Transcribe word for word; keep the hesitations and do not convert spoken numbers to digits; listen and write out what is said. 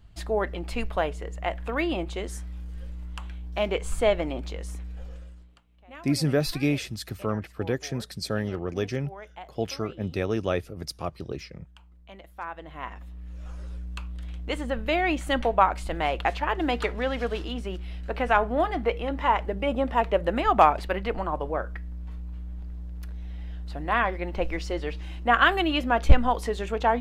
scored in two places, at three inches and at seven inches. These investigations confirmed predictions concerning the religion, culture, and daily life of its population. And at five and a half. This is a very simple box to make. I tried to make it really, really easy because I wanted the impact, the big impact of the mailbox, but I didn't want all the work. So now you're going to take your scissors. Now I'm going to use my Tim Holtz scissors, which I